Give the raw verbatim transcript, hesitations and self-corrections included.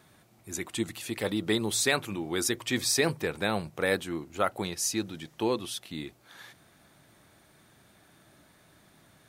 Executive que fica ali bem no centro do Executive Center, né? Um prédio já conhecido de todos que